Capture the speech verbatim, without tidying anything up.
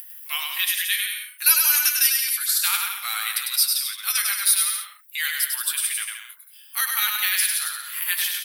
Follow History Dude, and I wanted to thank you for stopping by to listen to another episode here on the Sports History Network. Our podcasters are passionate